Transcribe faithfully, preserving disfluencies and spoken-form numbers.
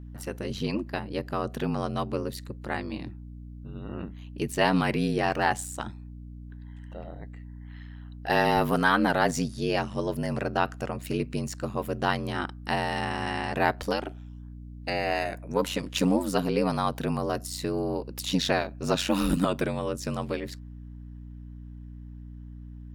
Це та жінка, яка отримала Нобелівську премію. Mm. І це Марія Ресса. Так. Е, вона наразі є головним редактором філіппінського видання е, Реплер. Е, в общем, чому взагалі вона отримала цю... Точніше, за що вона отримала цю Нобелівську?